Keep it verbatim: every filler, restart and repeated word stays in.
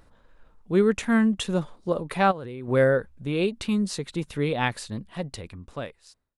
We returned to the locality where the eighteen sixty-three accident had taken place.